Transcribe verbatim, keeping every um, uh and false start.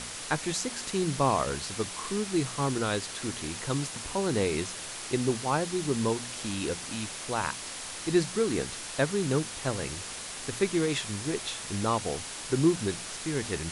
After sixteen bars of a crudely harmonized tutti comes the Polonaise in the widely remote key of E flat. It is brilliant, every note telling, the figuration rich and novel, the movement spirited and